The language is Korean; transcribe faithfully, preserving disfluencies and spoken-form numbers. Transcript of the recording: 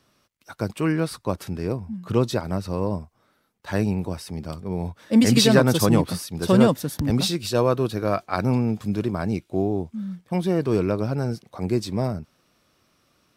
약간 쫄렸을 것 같은데요. 음. 그러지 않아서 다행인 것 같습니다. 뭐 엠비씨, 엠비씨 기자는 전혀 없었습니다. 전혀 없었습니까? 엠비씨 기자와도 제가 아는 분들이 많이 있고 음. 평소에도 연락을 하는 관계지만